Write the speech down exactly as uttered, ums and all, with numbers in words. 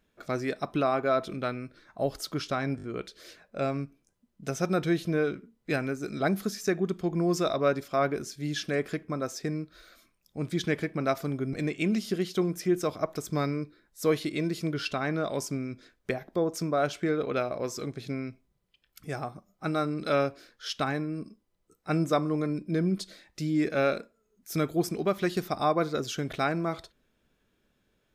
quasi ablagert und dann auch zu Gestein wird. Ähm, das hat natürlich eine, ja, eine langfristig sehr gute Prognose, aber die Frage ist, wie schnell kriegt man das hin und wie schnell kriegt man davon genug. In eine ähnliche Richtung zielt es auch ab, dass man solche ähnlichen Gesteine aus dem Bergbau zum Beispiel oder aus irgendwelchen ja, anderen äh, Steinansammlungen nimmt, die äh, zu einer großen Oberfläche verarbeitet, also schön klein macht